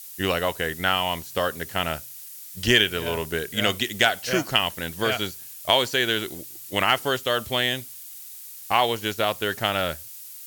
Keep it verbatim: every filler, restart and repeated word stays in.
you're like, okay, now I'm starting to kind of get it a yeah. little bit. You yeah. know, get, got true yeah. confidence versus yeah. I always say there's when I first started playing, I was just out there kind of